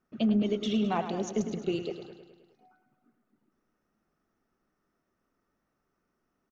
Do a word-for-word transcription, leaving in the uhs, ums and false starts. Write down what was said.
in military matters is debated.